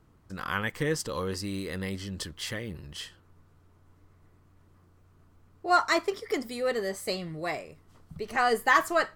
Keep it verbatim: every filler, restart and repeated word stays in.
an anarchist, or is he an agent of change? Well, I think you can view it in the same way, because that's what